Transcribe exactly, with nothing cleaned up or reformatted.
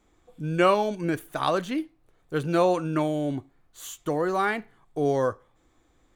no mythology. There's no gnome storyline or